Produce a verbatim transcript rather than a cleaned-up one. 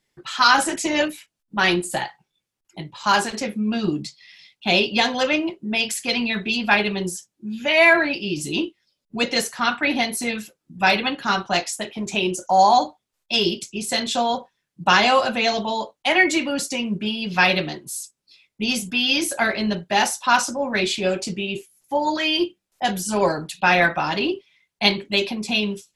Positive mindset and positive mood. Okay, Young Living makes getting your B vitamins very easy with this comprehensive vitamin complex that contains all eight essential bioavailable energy boosting B vitamins. These B's are in the best possible ratio to be fully absorbed by our body, and they contain